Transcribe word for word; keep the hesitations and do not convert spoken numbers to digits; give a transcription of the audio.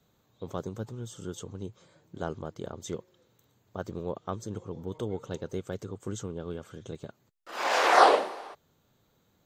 fating fating na sujo chomani lal mati amjio mati mongo amjin khoro boto wo khlai kate faite ko police ong yago ya frit laika